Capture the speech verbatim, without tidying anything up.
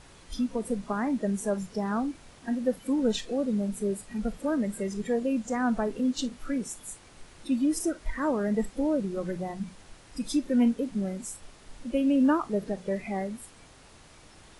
people to bind themselves down under the foolish ordinances and performances which are laid down by ancient priests, to usurp power and authority over them, to keep them in ignorance, that they may not lift up their heads.